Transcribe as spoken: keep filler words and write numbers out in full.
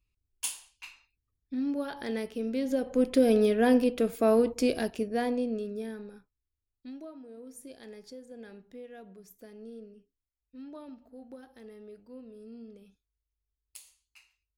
Mbwa anakimbiza puto yenye rangi tofauti akidhani ni nyama. Mbwa mweusi anacheza na mpira bustanini. Mbwa mkubwa ana miguu minne.